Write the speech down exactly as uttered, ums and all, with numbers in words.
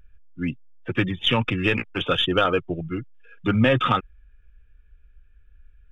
Oui, cette édition qui vient de s'achever avait pour but de mettre en